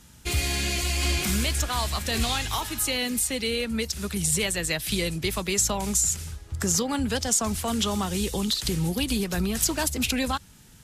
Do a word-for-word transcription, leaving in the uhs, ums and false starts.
Mit drauf auf der neuen offiziellen C D mit wirklich sehr, sehr, sehr vielen B V B-Songs. Gesungen wird der Song von Jean-Marie und dem Muri, die hier bei mir zu Gast im Studio waren.